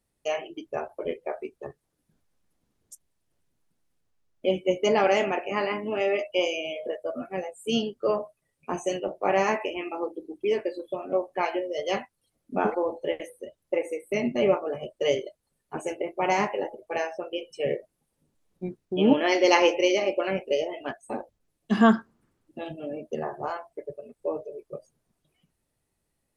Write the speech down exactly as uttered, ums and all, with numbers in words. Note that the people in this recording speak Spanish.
invitados por el capitán. Este, esta es la hora de embarque a las nueve, eh, retornos a las cinco, hacen dos paradas, que es en Bajo Tu Cupido, que esos son los callos de allá, bajo trescientos sesenta y bajo las estrellas. Hacen tres paradas, que las tres paradas son bien chéveres. Uh-huh. Y uno, el de las estrellas, es con las estrellas de mar, ¿sabes? Ajá. Uh-huh, y te las vas, que te pones fotos y cosas.